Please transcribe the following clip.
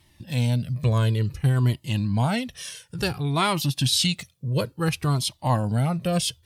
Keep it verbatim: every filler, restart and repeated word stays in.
and blind impairment in mind that allows us to seek what restaurants are around us